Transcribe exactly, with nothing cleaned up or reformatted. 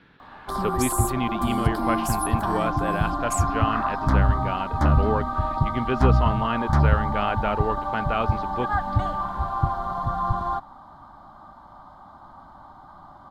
So please continue to email your questions into us at ask pastor john at desiring god dot org. You can visit us online at desiring god dot org to find thousands of books